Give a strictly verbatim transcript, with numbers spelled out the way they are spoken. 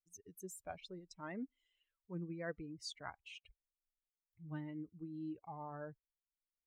It's especially a time when we are being stretched, when we are